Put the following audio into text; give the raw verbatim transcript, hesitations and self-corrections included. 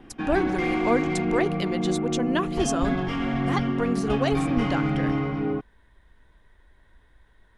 burglary in order to break images which are not his own, that brings it away from the doctor.